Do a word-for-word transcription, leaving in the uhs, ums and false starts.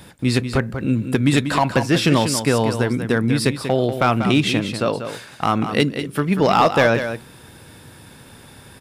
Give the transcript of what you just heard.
music, pro- the music compositional skills, their their music whole foundation. So, um, and for people out there, like